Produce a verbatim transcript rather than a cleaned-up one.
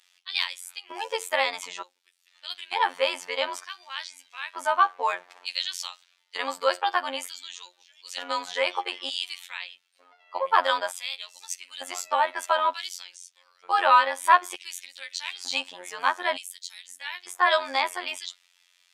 Aliás, tem muita estreia nesse jogo. Pela primeira vez, veremos carruagens e barcos a vapor. E veja só, teremos dois protagonistas no jogo, os irmãos Jacob e Eve Fry. Como padrão da série, algumas figuras históricas farão aparições. Por ora, sabe-se que o escritor Charles Dickens e o naturalista Charles Darwin estarão nessa lista de